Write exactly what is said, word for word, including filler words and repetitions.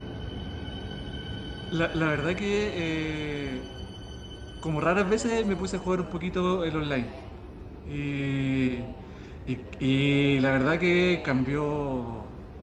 La, la verdad que eh, como raras veces me puse a jugar un poquito el online. Y, y- y la verdad que cambió.